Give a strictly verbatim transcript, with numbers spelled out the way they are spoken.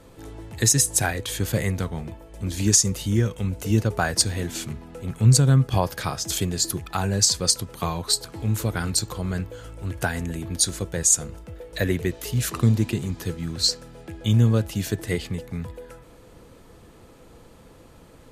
Es ist Zeit für Veränderung und wir sind hier, um dir dabei zu helfen. In unserem Podcast findest du alles, was du brauchst, um voranzukommen und dein Leben zu verbessern. Erlebe tiefgründige Interviews, innovative Techniken